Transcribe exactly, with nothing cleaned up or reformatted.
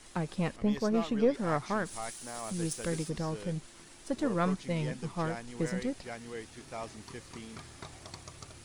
I can't I think mean, why he should really give her a harp. Now, mused Brady Godolphin. Such a rum thing, a harp, isn't it? January two thousand fifteen.